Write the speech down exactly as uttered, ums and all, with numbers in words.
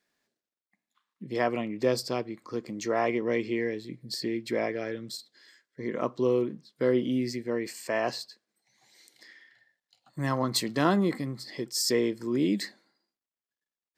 If you have it on your desktop, you can click and drag it right here, as you can see, drag items for here to upload. It's very easy, very fast. Now once you're done, you can hit Save Lead.